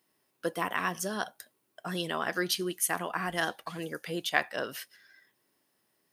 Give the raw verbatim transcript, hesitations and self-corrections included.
but that adds up. Uh, you know, every two weeks that'll add up on your paycheck of